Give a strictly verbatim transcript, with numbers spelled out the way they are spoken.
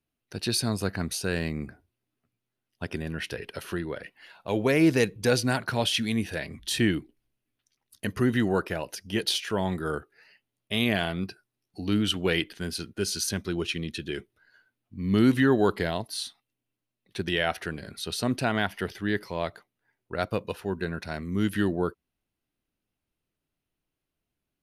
That just sounds like I'm saying like an interstate, a freeway, a way that does not cost you anything to improve your workouts, get stronger, and lose weight. This is, this is simply what you need to do. Move your workouts to the afternoon. So sometime after three o'clock, wrap up before dinner time, move your work